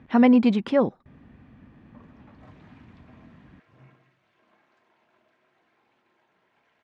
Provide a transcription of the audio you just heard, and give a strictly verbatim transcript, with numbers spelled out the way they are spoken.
How many did you kill?